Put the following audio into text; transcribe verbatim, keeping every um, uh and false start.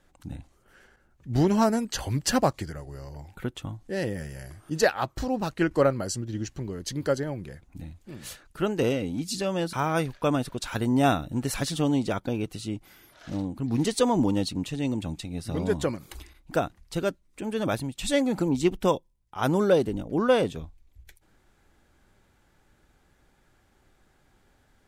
네. 문화는 점차 바뀌더라고요. 그렇죠. 예, 예, 예. 이제 앞으로 바뀔 거란 말씀을 드리고 싶은 거예요. 지금까지 해온 게. 네. 음. 그런데 이 지점에서 아, 효과만 있었고 잘했냐. 근데 사실 저는 이제 아까 얘기했듯이, 어, 그럼 문제점은 뭐냐, 지금 최저임금 정책에서. 문제점은? 그러니까 제가 좀 전에 말씀드린 최저임금 그럼 이제부터 안 올라야 되냐? 올라야죠.